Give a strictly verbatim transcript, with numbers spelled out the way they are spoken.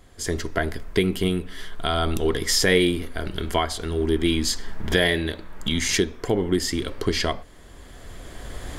central bank are thinking, um, or they say, um, advice on all of these, then you should probably see a push up